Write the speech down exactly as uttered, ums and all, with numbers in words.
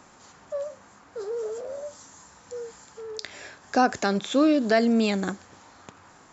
как танцуют дольмена